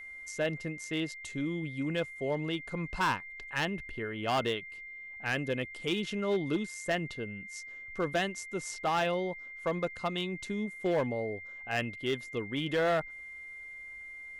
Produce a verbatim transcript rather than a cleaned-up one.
sentences too uniformly compact and periodic, and an occasional loose sentence prevents the style from becoming too formal and gives the reader